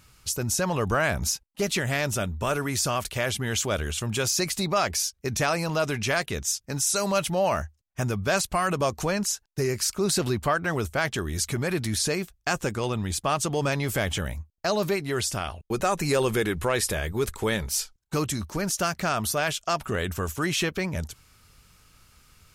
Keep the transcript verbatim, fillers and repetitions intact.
than similar brands. Get your hands on buttery soft cashmere sweaters from just sixty bucks, Italian leather jackets, and so much more. And the best part about Quince, they exclusively partner with factories committed to safe, ethical, and responsible manufacturing. Elevate your style without the elevated price tag with Quince. Go to quince.com slash upgrade for free shipping and